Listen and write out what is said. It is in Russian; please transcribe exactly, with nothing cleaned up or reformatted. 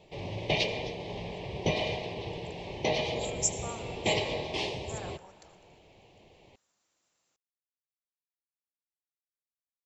Время спал на работу.